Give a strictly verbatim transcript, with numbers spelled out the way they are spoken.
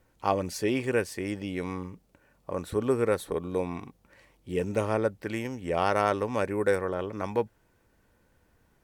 அவன் செய்கிற செய்தியும் அவன் சொல்லுகிற சொல்லும் எந்த காலத்திலையும் யாராலும் அறிவுடையவர்களால் நம்ப